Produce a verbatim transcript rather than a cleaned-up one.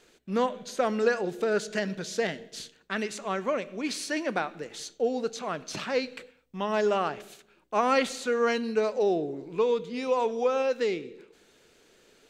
not some little first ten percent. And it's ironic. We sing about this all the time. Take my life. I surrender all. Lord, you are worthy.